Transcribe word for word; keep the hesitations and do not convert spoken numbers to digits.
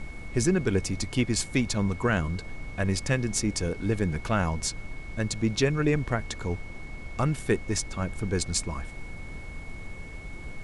His inability to keep his feet on the ground and his tendency to live in the clouds and to be generally impractical unfit this type for business life.